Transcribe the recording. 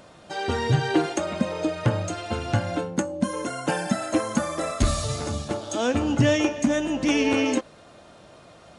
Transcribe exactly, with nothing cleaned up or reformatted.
Andaikan di